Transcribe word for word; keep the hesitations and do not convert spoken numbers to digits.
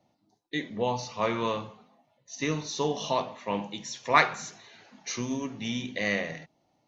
It was, however, still so hot from its flights through the air.